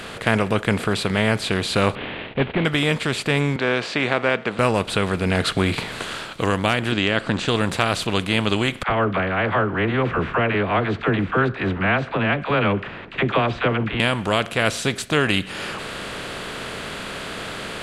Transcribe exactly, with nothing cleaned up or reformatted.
kind of looking for some answers. So it's going to be interesting to see how that develops over the next week. A reminder, the Akron Children's Hospital Game of the Week, powered by iHeartRadio for Friday, August thirty-first, is Massillon at Glen Oak. Kickoff seven p.m., broadcast six thirty.